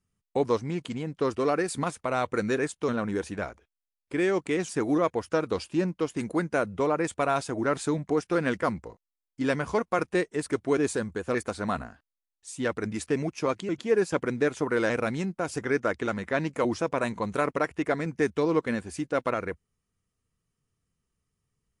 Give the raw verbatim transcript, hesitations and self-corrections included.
O dos mil quinientos dólares más para aprender esto en la universidad. Creo que es seguro apostar doscientos cincuenta dólares para asegurarse un puesto en el campo. Y la mejor parte es que puedes empezar esta semana. Si aprendiste mucho aquí y quieres aprender sobre la herramienta secreta que la mecánica usa para encontrar prácticamente todo lo que necesita para reparar